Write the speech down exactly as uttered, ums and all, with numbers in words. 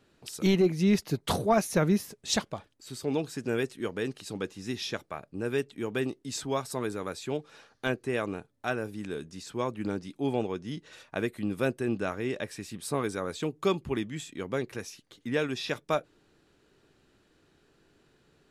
Ça. Il existe trois services Sherpa. Ce sont donc ces navettes urbaines qui sont baptisées Sherpa. Navettes urbaines Issoire sans réservation, interne à la ville d'Issoire du lundi au vendredi, avec une vingtaine d'arrêts accessibles sans réservation, comme pour les bus urbains classiques. Il y a le Sherpa